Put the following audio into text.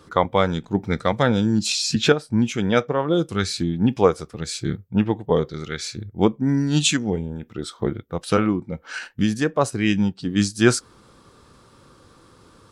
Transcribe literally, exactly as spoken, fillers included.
компании, крупные компании, они сейчас ничего не отправляют в Россию, не платят в Россию, не покупают из России. Вот ничего не происходит, абсолютно. Везде посредники, везде...